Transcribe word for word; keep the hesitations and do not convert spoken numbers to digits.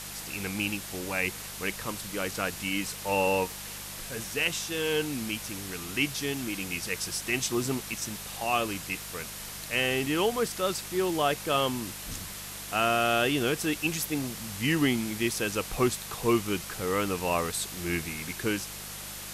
in a meaningful way when it comes to these ideas of possession, meeting religion, meeting these existentialism. It's entirely different. And it almost does feel like, um, uh, you know, it's an interesting viewing this as a post-COVID coronavirus movie, because